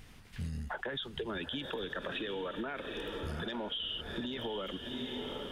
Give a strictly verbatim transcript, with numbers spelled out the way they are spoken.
Mm. Acá es un tema de equipo, de capacidad de gobernar. Ah. Tenemos diez gobernadores.